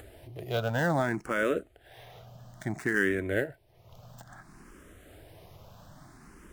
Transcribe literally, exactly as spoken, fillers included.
But yet an airline pilot can carry in there.